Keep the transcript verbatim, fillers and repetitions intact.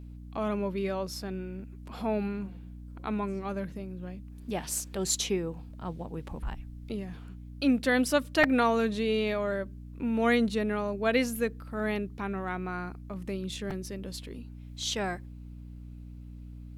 automobiles and home, among other things, right? Yes, those two are what we provide. Yeah. In terms of technology or more in general, what is the current panorama of the insurance industry? Sure.